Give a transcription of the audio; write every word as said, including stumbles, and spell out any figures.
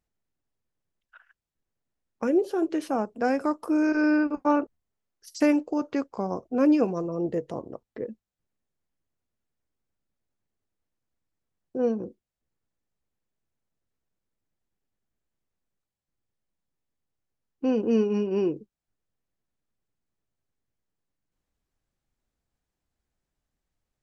あゆみさんってさ、大学は専攻っていうか、何を学んでたんだっけ？うん。うんうんうんうん。